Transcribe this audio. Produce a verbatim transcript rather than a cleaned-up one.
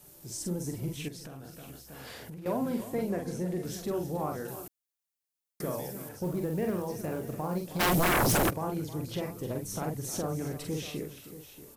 as soon as it hits your stomach. The only thing that goes into distilled water go will be the minerals that the body can't use, the body is rejected outside the cellular tissue.